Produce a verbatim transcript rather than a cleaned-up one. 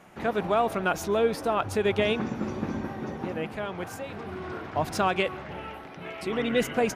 Covered well from that slow start to the game. Here they come with safe off target. Too many misplaced